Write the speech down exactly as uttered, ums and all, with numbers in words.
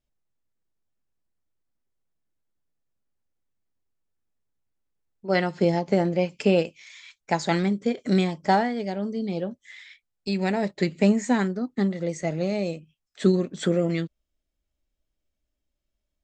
Bueno, fíjate, Andrés, que casualmente me acaba de llegar un dinero y bueno, estoy pensando en realizarle su, su reunión